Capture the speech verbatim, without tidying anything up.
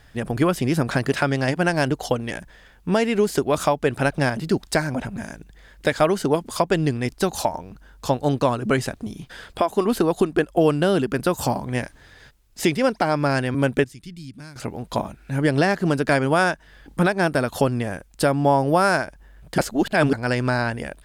เนี่ยผมคิดว่าสิ่งที่สำคัญคือทำยังไงให้พนักงานทุกคนเนี่ยไม่ได้รู้สึกว่าเขาเป็นพนักงานที่ถูกจ้างมาทำงานแต่เขารู้สึกว่าเขาเป็นหนึ่งในเจ้าของขององค์กรหรือบริษัทนี้พอคุณรู้สึกว่าคุณเป็นโอนเนอร์หรือเป็นเจ้าของเนี่ยสิ่งที่มันตามมาเนี่ยมันเป็นสิ่งที่ดีมากสำหรับองค์กรนะครับอย่างแรกคือมันจะกลายเป็นว่าพนักงานแต่ละคนเนี่ยจะมองว่าถ้าสมมุติทำอะไรมาเนี่ย